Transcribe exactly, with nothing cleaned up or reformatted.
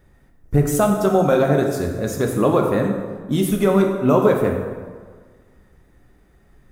백삼 점 오 메가헤르츠 에스비에스 러브 에프엠 이수경의 러브 에프엠